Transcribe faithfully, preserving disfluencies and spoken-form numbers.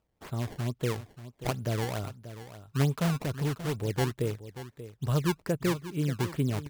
ᱥᱟᱶ ᱥᱟᱶᱛᱮ ᱟᱫ ᱫᱟᱲᱮᱭᱟᱜᱼᱟ᱾ ᱱᱚᱝᱠᱟᱱ ᱠᱟᱛᱷᱟ ᱠᱚ ᱵᱚᱫᱚᱞ ᱛᱮ ᱵᱷᱟᱹᱵᱤᱛ ᱠᱟᱛᱮ ᱤᱧ ᱫᱩᱠᱷᱤᱧ ᱟᱴᱠᱟᱨᱟ।